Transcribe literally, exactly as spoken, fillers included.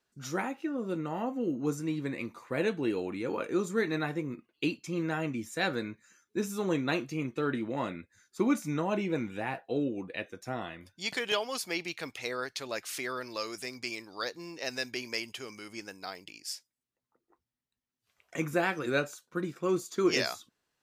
Dracula the novel wasn't even incredibly old yet. It was written in, I think, eighteen ninety-seven. This is only nineteen thirty-one. So it's not even that old at the time. You could almost maybe compare it to like Fear and Loathing being written and then being made into a movie in the nineties. Exactly. That's pretty close to it. Yeah. It's